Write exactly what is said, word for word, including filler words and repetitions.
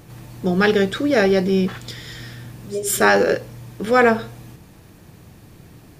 Bon, malgré tout, il y a, il y a des... Ça... Voilà.